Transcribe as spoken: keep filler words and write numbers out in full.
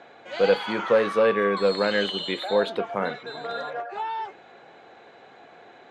but a few plays later the runners would be forced to punt.